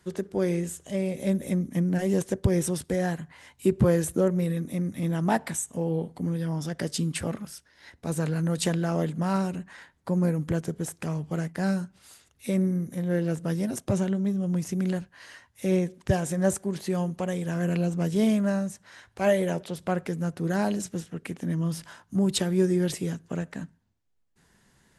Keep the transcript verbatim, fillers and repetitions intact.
Tú te puedes, eh, en, en, en una de ellas te puedes hospedar y puedes dormir en, en, en hamacas o como lo llamamos acá, chinchorros. Pasar la noche al lado del mar, comer un plato de pescado por acá. En, en lo de las ballenas pasa lo mismo, muy similar. Eh, te hacen la excursión para ir a ver a las ballenas, para ir a otros parques naturales, pues porque tenemos mucha biodiversidad por acá.